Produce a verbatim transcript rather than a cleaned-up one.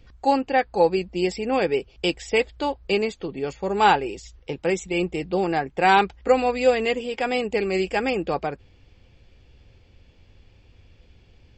contra COVID diecinueve, excepto en estudios formales. El presidente Donald Trump promovió enérgicamente el medicamento a partir